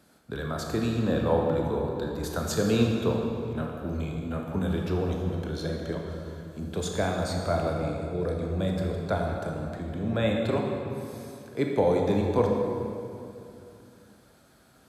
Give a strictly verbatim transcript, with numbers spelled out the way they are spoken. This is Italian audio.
delle mascherine, l'obbligo del distanziamento, in, alcuni, in alcune regioni come per esempio in Toscana si parla di, ora di un metro e ottanta, non più di un metro, e poi dell'importanza